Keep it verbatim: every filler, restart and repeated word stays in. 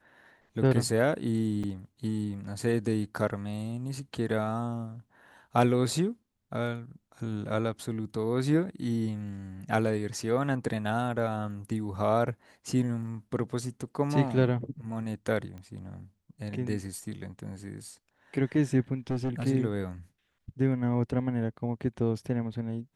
lo que claro. sea, y, y no sé, dedicarme ni siquiera a- al ocio, al, al, al absoluto ocio y mm, a la diversión, a entrenar, a mm, dibujar, sin un propósito Sí, como claro. monetario, sino eh, de Que ese estilo. Entonces, creo que ese punto es el así lo que veo. de una u otra manera como que todos tenemos una